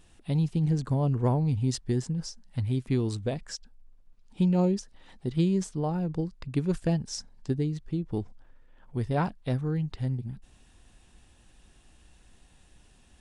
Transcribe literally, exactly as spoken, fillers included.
anything has gone wrong in his business and he feels vexed, he knows that he is liable to give offense to these people without ever intending it.